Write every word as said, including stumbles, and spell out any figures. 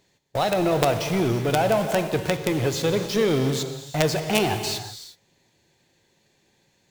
Well, I don't know about you, but I don't think depicting Hasidic Jews as ants